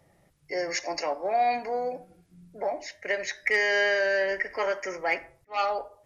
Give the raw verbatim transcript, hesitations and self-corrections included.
os contra o bombo. Bom, esperamos que, que corra tudo bem. Pessoal,